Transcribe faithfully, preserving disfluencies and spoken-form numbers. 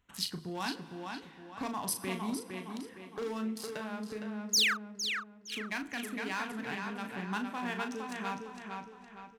geboren, komme aus Berlin und äh, bin schon ganz, ganz viele Jahre mit einem wundervollen Mann verheiratet, habe